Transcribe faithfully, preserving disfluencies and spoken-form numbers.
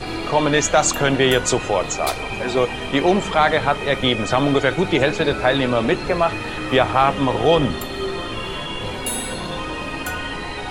gekommen ist, das können wir jetzt sofort sagen. Also die Umfrage hat ergeben, es haben ungefähr gut die Hälfte der Teilnehmer mitgemacht. Wir haben rund